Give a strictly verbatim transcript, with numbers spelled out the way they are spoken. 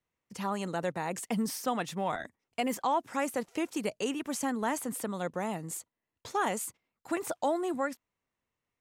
Italian leather bags, and so much more. And is all priced at fifty to eighty percent less than similar brands. Plus, Quince only works